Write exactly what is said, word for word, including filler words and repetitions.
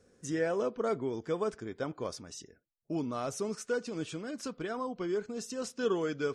Дело прогулка в открытом космосе. У нас он, кстати, начинается прямо у поверхности астероидов,